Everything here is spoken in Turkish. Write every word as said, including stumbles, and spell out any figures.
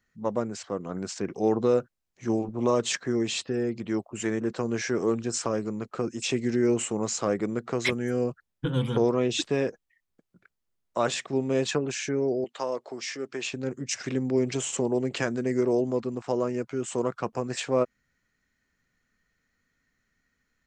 babaannesi pardon, annesi değil. Orada yolculuğa çıkıyor işte, gidiyor kuzeniyle tanışıyor. Önce saygınlık ka- içe giriyor, sonra saygınlık kazanıyor. Evet. Sonra işte aşk bulmaya çalışıyor. O ta koşuyor peşinden üç film boyunca, sonra onun kendine göre olmadığını falan yapıyor. Sonra kapanış var.